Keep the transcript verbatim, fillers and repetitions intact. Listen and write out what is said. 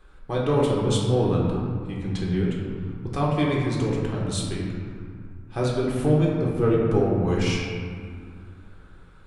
My daughter, Miss Morland, he continued, without leaving his daughter time to speak, has been forming a very bold wish.